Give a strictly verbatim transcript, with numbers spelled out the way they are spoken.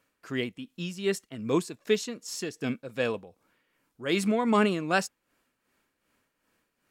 Create the easiest and most efficient system available. Raise more money in less